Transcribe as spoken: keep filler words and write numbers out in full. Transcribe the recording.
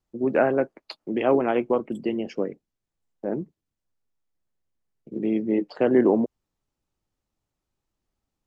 وجود اهلك بيهون عليك برضو الدنيا شويه، فاهم؟ بي- بتخلي الامور.